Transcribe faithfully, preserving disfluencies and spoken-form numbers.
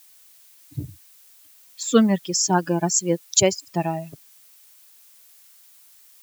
сумерки сага рассвет часть вторая